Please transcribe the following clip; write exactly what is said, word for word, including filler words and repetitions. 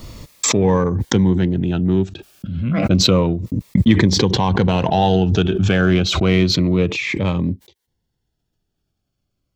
for the moving and the unmoved. Mm-hmm. Right. And so you can still talk about all of the various ways in which um,